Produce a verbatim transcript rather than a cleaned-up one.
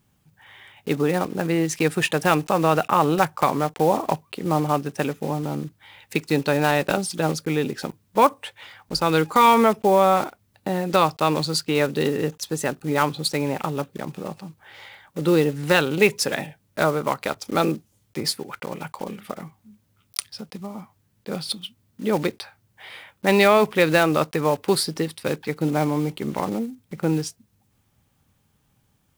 i början. När vi skrev första tentan, då hade alla kamera på och man hade telefonen, fick du inte ha i närheten, så den skulle liksom bort. Och så hade du kamera på eh, datan och så skrev du i ett speciellt program som stänger ner alla program på datan. Och då är det väldigt sådär övervakat, men det är svårt att hålla koll för dem. Så att det var, det var så jobbigt. Men jag upplevde ändå att det var positivt för att jag kunde vara hemma mycket med barnen. Jag kunde